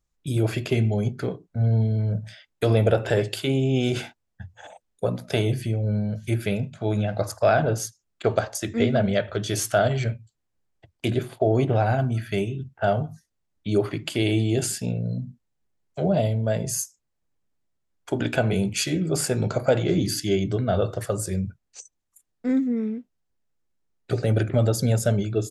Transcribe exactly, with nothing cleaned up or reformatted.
E eu fiquei muito. Hum, eu lembro até que quando teve um evento em Águas Claras, que eu participei na minha Uhum. época de estágio, ele foi lá me ver e tal. E eu fiquei assim, ué, mas publicamente você nunca faria isso. E aí do nada tá fazendo. Uhum. Eu lembro que uma das minhas amigas